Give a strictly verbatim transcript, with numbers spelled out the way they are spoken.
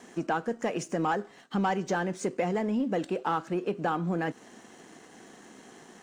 की ताकत का इस्तेमाल हमारी जानिब से पहला नहीं बल्कि आखिरी इकदाम होना